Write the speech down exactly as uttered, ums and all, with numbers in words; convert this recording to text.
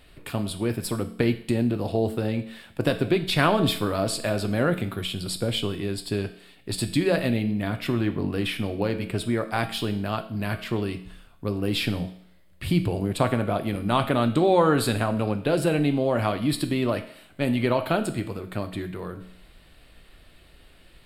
comes with. It's sort of baked into the whole thing. But that the big challenge for us as American Christians especially is to is to do that in a naturally relational way, because we are actually not naturally relational people. We were talking about, you know, knocking on doors and how no one does that anymore, how it used to be like, man, you get all kinds of people that would come up to your door.